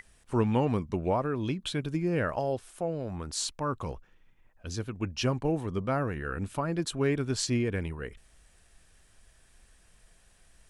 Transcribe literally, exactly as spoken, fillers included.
For a moment the water leaps into the air, all foam and sparkle, as if it would jump over the barrier and find its way to the sea at any rate.